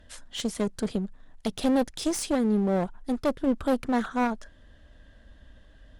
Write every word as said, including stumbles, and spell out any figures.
she said to him. "I cannot kiss you any more, and that will break my heart."